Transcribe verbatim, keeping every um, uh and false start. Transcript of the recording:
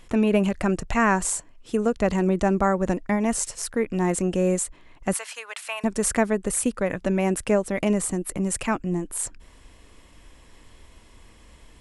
the meeting had come to pass, he looked at Henry Dunbar with an earnest, scrutinizing gaze, as if he would fain have discovered the secret of the man's guilt or innocence in his countenance.